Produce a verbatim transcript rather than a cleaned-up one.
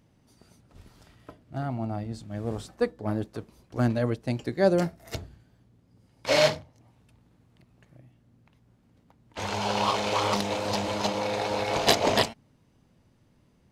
Now I'm gonna use my little stick blender to blend everything together. Okay.